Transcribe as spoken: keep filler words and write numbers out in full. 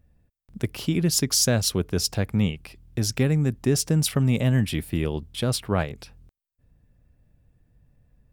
The key to success with this technique is getting the distance from the energy field just right.